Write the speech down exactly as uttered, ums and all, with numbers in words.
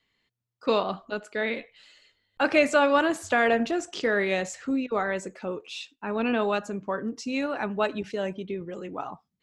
Cool. That's great. Okay, so I want to start. I'm just curious who you are as a coach. I want to know what's important to you and what you feel like you do really well.